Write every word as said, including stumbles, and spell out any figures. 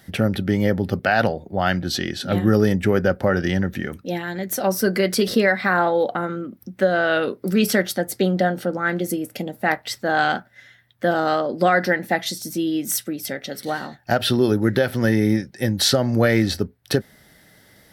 in terms of being able to battle Lyme disease. Yeah. I really enjoyed that part of the interview. Yeah, and it's also good to hear how um, the research that's being done for Lyme disease can affect the the larger infectious disease research as well. Absolutely. We're definitely, in some ways, the tip